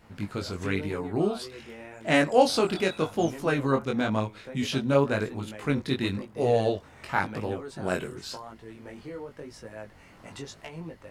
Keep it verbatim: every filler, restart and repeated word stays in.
because of radio rules. And also, to get the full flavor of the memo, you should know that it was printed in all capital letters. You may hear what they said and just aim at them.